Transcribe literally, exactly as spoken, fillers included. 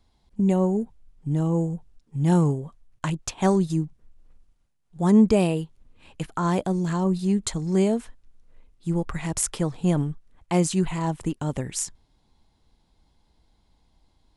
No, no, no, I tell you. One day, if I allow you to live, you will perhaps kill him as you have the others.